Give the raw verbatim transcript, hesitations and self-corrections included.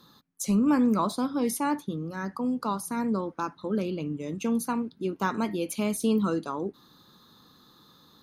請問我想去沙田亞公角山路白普理領養中心，要搭乜嘢車先去到